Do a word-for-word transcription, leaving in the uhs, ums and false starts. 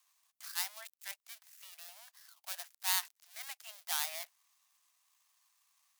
time-restricted feeding, or the fast mimicking diet,